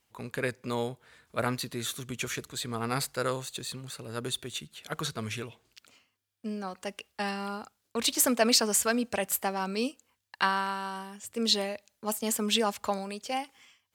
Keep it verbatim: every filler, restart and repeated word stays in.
konkrétnou v rámci tej služby, čo všetko si mala na starosť, čo si musela zabezpečiť? Ako sa tam žilo? No tak uh, určite som tam išla so svojimi predstavami a s tým, že vlastne ja som žila v komunite,